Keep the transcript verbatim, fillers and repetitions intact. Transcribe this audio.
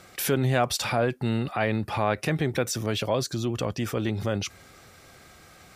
für den Herbst halten ein paar Campingplätze für euch rausgesucht. Auch die verlinken wir in